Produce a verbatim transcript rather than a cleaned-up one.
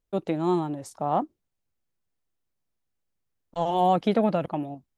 今日って何なんですか？ああー、聞いたことあるかも。